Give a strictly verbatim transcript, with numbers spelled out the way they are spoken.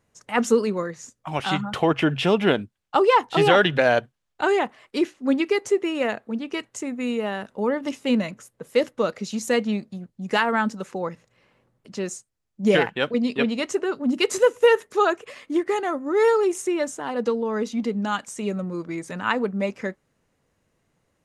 Absolutely worse. Oh, she uh-huh. tortured children. Oh yeah, she's oh, yeah. already bad. Oh yeah, if when you get to the uh, when you get to the uh, Order of the Phoenix, the fifth book, because you said you, you you got around to the fourth, just yeah. Sure, yep, when you yep. when you get to the when you get to the fifth book, you're gonna really see a side of Dolores you did not see in the movies, and I would make her